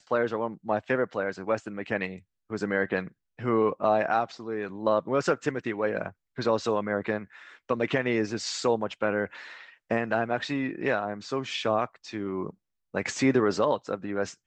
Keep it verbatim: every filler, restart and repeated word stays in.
players, or one of my favorite players, is Weston McKennie, who's American, who I absolutely love. We also have Timothy Weah, who's also American, but McKennie is just so much better. And I'm actually, yeah, I'm so shocked to like see the results of the U S